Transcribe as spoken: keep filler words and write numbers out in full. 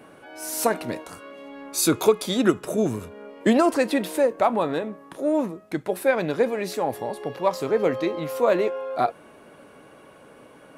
cinq mètres. Ce croquis le prouve. Une autre étude faite par moi-même prouve que pour faire une révolution en France, pour pouvoir se révolter, il faut aller à